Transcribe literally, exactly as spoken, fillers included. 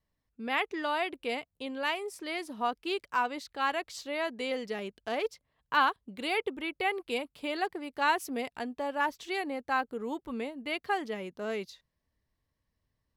मैट लॉयडकेँ inline sledge हॉकीक आविष्कारक श्रेय देल जाइत अछि आ ग्रेट ब्रिटेनकेँ खेलक विकासमे अन्तर्राष्ट्रीय नेताक रूपमे देखल जाइत अछि।